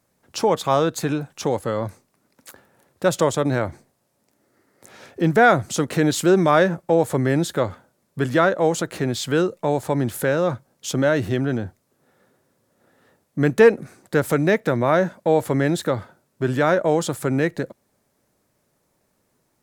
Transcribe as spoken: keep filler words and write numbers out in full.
toogtredive til toogfyrre. Der står sådan her. Enhver, som kendes ved mig over for mennesker, vil jeg også kendes ved over for min fader, som er i himlene. Men den, der fornægter mig over for mennesker, vil jeg også fornægte